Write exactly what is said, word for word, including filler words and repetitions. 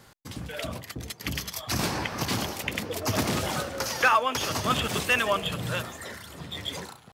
لا وان شوت وان شوت والثاني وان شوت.